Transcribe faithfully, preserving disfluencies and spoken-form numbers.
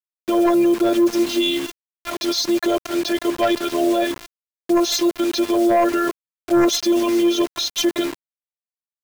No one knew better than he how to sneak up and take a bite of the leg, or slip into the larder, or steal a Muselk's chicken.